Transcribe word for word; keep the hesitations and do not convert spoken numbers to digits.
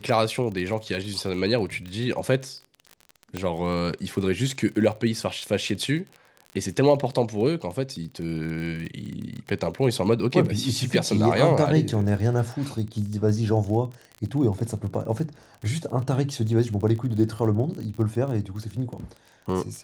déclaration des gens qui agissent d'une certaine manière où tu te dis, en fait, genre, euh, il faudrait juste que leur pays se fasse chier dessus. Et c'est tellement important pour eux qu'en fait, ils te ils pètent un plomb, ils sont en mode, ok, ouais, bah, si, si personne n'a rien. Un taré allez... qui en ait rien à foutre et qui dit, vas-y, j'envoie et tout, et en fait, ça peut pas. En fait, juste un taré qui se dit, vas-y, je m'en bats les couilles de détruire le monde, il peut le faire et du coup, c'est fini, quoi. Hum. C'est, c'est...